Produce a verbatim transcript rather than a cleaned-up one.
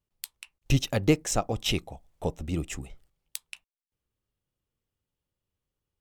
Tich adek sa ochiko koth biro chwe.